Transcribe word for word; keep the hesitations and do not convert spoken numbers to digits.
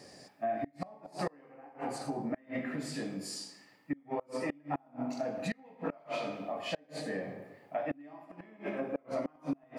uh, who told the story of an actress called Mamie Christians, who was in um, a dual production of Shakespeare. Uh, in the afternoon, uh, there was a matinee